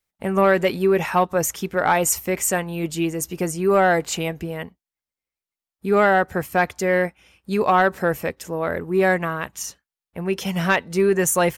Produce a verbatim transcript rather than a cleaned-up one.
And Lord, that you would help us keep our eyes fixed on you, Jesus, because you are our champion. You are our perfecter. You are perfect, Lord. We are not. And we cannot do this life